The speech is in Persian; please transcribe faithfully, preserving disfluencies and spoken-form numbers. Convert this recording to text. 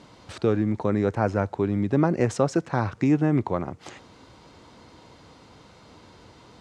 رفتاری میکنه یا تذکری میده من احساس تحقیر نمیکنم.